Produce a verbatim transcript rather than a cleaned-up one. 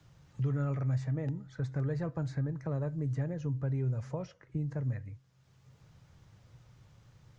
Durant el Renaixement s'estableix el pensament que l'Edat Mitjana és un període fosc i intermedi.